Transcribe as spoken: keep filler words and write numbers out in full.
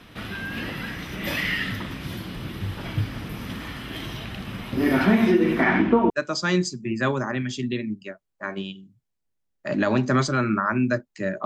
داتا ساينس بيزود عليه ماشين ليرنينج، يعني لو انت مثلا عندك